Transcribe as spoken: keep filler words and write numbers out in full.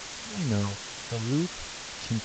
I know, the loop can